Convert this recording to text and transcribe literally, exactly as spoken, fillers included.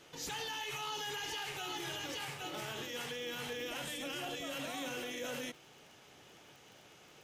Ali, Ali, Ali, Ali, Ali, Ali, Ali, Ali.